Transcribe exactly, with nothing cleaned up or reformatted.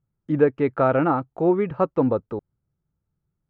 ಇದಕ್ಕೆ ಕಾರಣ ಕೋವಿಡ್ ಹತ್ತೊಂಬತ್ತು.